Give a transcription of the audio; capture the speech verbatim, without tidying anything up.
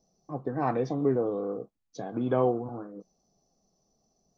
học tiếng Hàn đấy xong bây giờ chả đi đâu, xong rồi